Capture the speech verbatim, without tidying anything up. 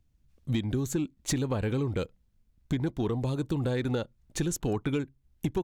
വിൻഡോസിൽ ചില വരകളുണ്ട്, പിന്നെ പുറംഭാഗത്തുണ്ടായിരുന്ന ചില സ്പോട്ടുകൾ ഇപ്പൊ